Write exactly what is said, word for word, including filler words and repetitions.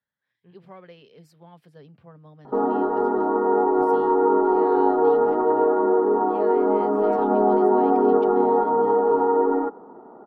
Mm-hmm. It probably is one of the important moments for you as well to see yeah. the impact you have. Yeah, it is. So tell me what it's like in Japan and uh,